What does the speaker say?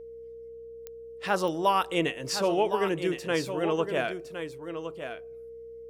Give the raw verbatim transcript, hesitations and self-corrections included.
has a lot in it. And so what we're going to do tonight is we're going to look at tonight is we're going to look at